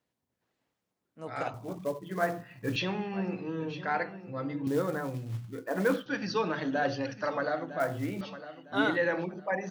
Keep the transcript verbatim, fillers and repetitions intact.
No ah, pô, top demais. Eu tinha um, um cara, um amigo meu, né? Um, era meu supervisor, na realidade, né? Que trabalhava com a gente. Ah. E ele era muito parecido